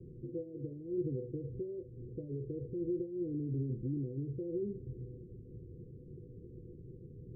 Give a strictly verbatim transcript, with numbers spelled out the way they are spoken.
Scroll down to the first set, slide the first finger down, we need to do G minor seven.